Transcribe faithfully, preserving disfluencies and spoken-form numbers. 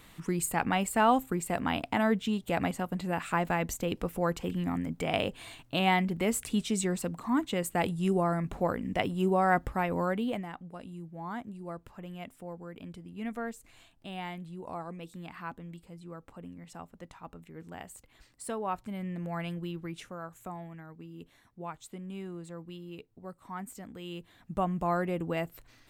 reset myself, reset my energy, get myself into that high vibe state before taking on the day. And this teaches your subconscious that you are important, that you are a priority, and that what you want, you are putting it forward into the universe, and you are making it happen because you are putting yourself at the top of your list. So often in the morning, we reach for our phone, or we watch the news, or we we're constantly bombarded with